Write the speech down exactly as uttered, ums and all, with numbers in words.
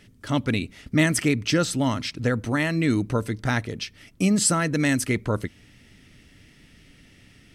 company. Manscaped just launched their brand new Perfect Package. Inside the Manscaped Perfect